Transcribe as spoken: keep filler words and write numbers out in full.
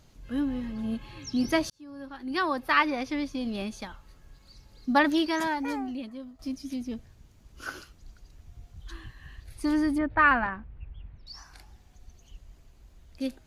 不用不用，你你再修的话，你看我扎起来是不是脸小？你把它劈开了，那脸就就就就就，是不是就大了？给。